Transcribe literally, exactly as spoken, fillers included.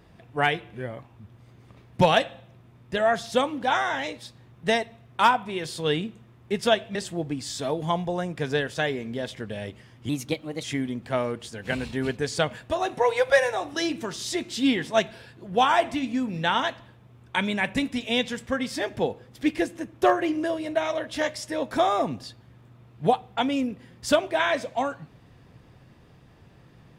right? Yeah. But there are some guys that obviously it's like this will be so humbling because they're saying yesterday he's getting with a shooting coach. They're going to do it this summer. But, like, bro, you've been in the league for six years. Like, why do you not? I mean, I think the answer is pretty simple. It's because the thirty million dollars check still comes. What? I mean, some guys aren't